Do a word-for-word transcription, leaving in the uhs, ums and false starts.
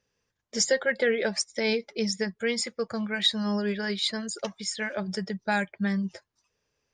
The Secretary of State is the principal congressional relations officer of the department.